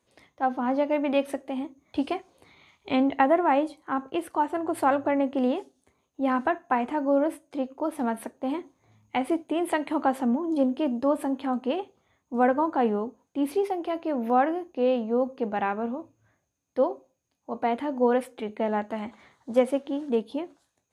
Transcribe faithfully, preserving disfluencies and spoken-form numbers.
तो आप वहाँ जाकर भी देख सकते हैं, ठीक है। एंड अदरवाइज आप इस क्वेश्चन को सॉल्व करने के लिए यहाँ पर पाइथागोरस ट्रिक को समझ सकते हैं। ऐसे तीन संख्याओं का समूह जिनके दो संख्याओं के वर्गों का योग तीसरी संख्या के वर्ग के योग के बराबर हो तो वो पाइथागोरस ट्रिक कहलाता है। जैसे कि देखिए